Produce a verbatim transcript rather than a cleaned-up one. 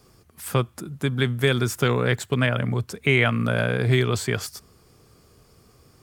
För att det blir väldigt stor exponering mot en eh, hyresgäst.